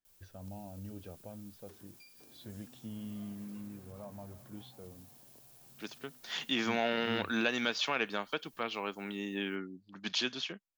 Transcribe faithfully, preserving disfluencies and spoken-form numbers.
récemment, New Japan, ça c'est celui qui voilà, m'a le plus... Euh... Plus plus. Ils ont... L'animation, elle est bien faite ou pas? Genre, ils ont mis le budget dessus?